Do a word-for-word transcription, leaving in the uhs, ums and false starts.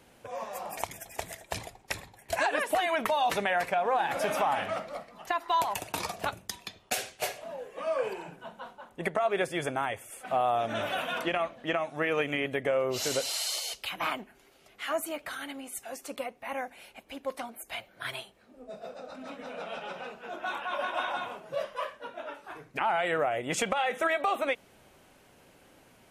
I'm just playing with balls, America. Relax, it's fine. Tough ball. Tough. You could probably just use a knife. Um, you don't. You don't really need to go through the. Shh, Kevin. How's the economy supposed to get better if people don't spend money? All right, you're right. You should buy three of both of these.